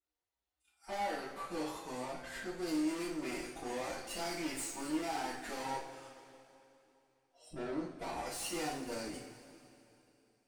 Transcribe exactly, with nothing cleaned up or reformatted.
阿尔克河是位于美国加利福尼亚州洪堡县的